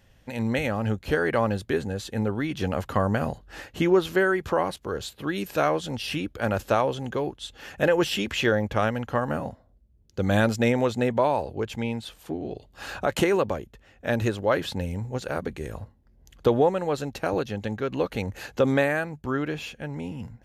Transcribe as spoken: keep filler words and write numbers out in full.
in Maon who carried on his business in the region of Carmel. He was very prosperous, three thousand sheep and a thousand goats, and it was sheep-shearing time in Carmel. The man's name was Nabal, which means fool, a Calebite, and his wife's name was Abigail. The woman was intelligent and good-looking, the man brutish and mean.